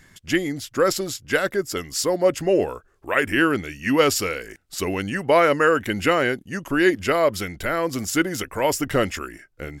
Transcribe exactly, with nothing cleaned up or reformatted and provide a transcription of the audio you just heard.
Jeans, dresses, jackets, and so much more, right here in the U S A. So when you buy American Giant, you create jobs in towns and cities across the country. And